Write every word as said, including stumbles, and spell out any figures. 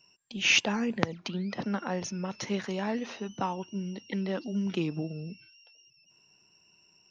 Die Steine dienten als Material für Bauten in der Umgebung.